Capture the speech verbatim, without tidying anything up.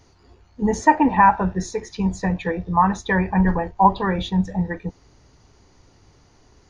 In the second half of the sixteenth century the monastery underwent alterations and reconstruction.